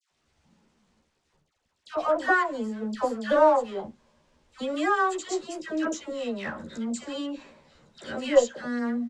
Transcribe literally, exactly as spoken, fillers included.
органizm po zdrowiu. Nie miałam wcześniej z tym do czynienia, czyli wiesz, um,